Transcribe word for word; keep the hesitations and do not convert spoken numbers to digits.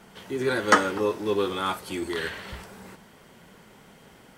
He's going to have a little, little bit of an off cue here.